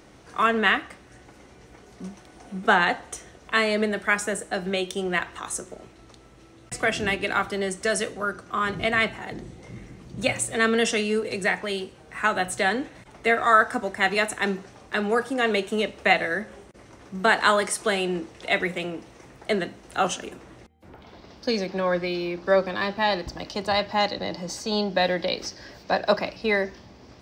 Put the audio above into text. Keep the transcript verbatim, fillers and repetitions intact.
on Mac, but I am in the process of making that possible. Next question I get often is, does it work on an iPad? Yes, and I'm going to show you exactly how that's done. There are a couple caveats. I'm I'm working on making it better, but I'll explain everything in the I'll show you. Please ignore the broken iPad. It's my kid's iPad and it has seen better days. But okay, here